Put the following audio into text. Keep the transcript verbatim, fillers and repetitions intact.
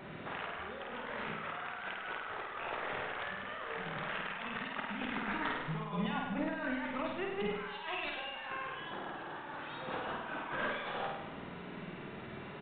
Bener ya, terusin sih.